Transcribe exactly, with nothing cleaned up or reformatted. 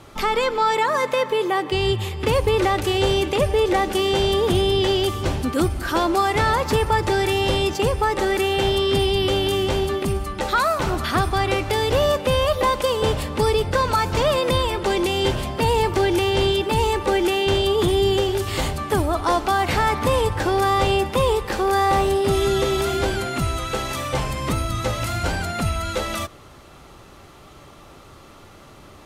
थारे मोरा देवी लगे देवी लगे देवी लगे दुख मोरा जीव दूरे जीव दूरे हाँ भावर डोरी दे लगे पूरी को माते ने बोले ने बोले ने बोले तो अबढ़ा देखो आए देखो आए